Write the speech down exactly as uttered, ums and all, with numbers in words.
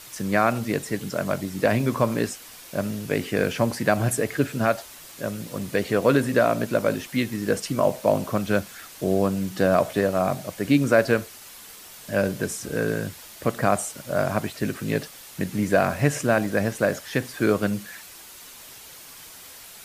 siebzehn Jahren. Sie erzählt uns einmal, wie sie da hingekommen ist, ähm, welche Chance sie damals ergriffen hat ähm, und welche Rolle sie da mittlerweile spielt, wie sie das Team aufbauen konnte. Und äh, auf der auf der Gegenseite äh, des äh, Podcasts äh, habe ich telefoniert mit Lisa Hessler. Lisa Hessler ist Geschäftsführerin